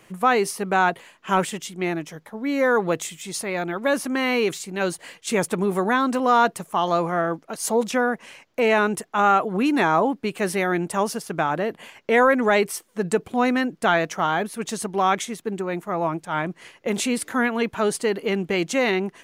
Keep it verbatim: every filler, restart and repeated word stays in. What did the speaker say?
advice about how should she manage her career, what should she say on her resume, if she knows she has to move around a lot to follow her a soldier. And uh, we know, because Erin tells us about it, Erin writes the Deployment Diatribes, which is a blog she's been doing for a long time. And she's currently posted in Beijing